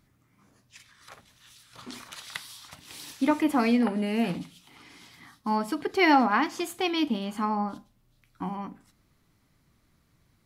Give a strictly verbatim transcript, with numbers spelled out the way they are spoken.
이렇게 저희는 오늘 어, 소프트웨어와 시스템에 대해서 어,